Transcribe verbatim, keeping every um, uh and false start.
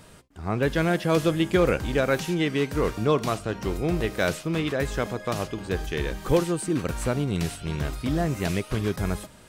Հանրաճանաչ House of Liquor-ը իր առաջին եւ երկրորդ նոր մասնաճյուղում ներկայացնում է իր այս շաբաթվա հատուկ զեղչերը։ Corso Silver քսանինը իննսունինը, Ֆինլանդիա մեկ կոն յոթանասուն